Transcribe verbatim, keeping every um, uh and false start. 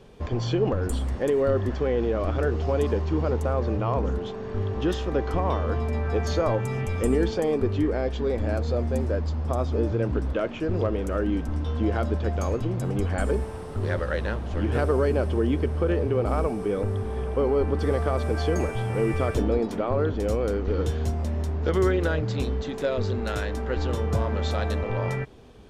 consumers anywhere between, you know, one hundred twenty to two hundred thousand dollars just for the car itself. And you're saying that you actually have something that's possible. Is it in production? I mean, are you, do you have the technology? I mean, you have it? We have it right now. You have it right now to where you could put it into an automobile. But what's it going to cost consumers? I mean, are we talking millions of dollars, you know? Uh, February nineteenth, two thousand nine, President Obama signed into law